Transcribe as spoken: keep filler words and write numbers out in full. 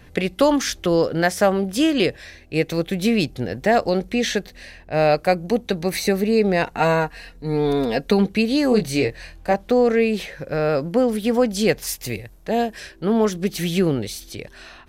При том, что на самом деле, и это вот удивительно, да, он пишет э, как будто бы все время о э, том периоде, который э, был в его детстве, да, ну, может быть, в юности.